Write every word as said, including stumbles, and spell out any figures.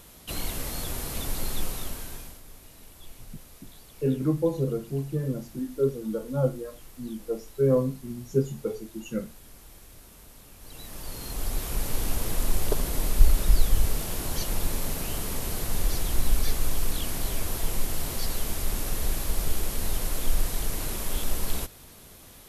El grupo se refugia en las criptas de Invernalia mientras Theon inicia su persecución.